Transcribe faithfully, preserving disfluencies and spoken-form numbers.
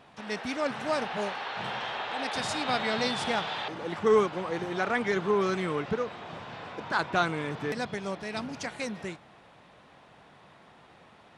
Le tiró el cuerpo con excesiva violencia. El, el juego, el, el arranque del juego de Newell's, pero está tan... Este... La pelota, era mucha gente.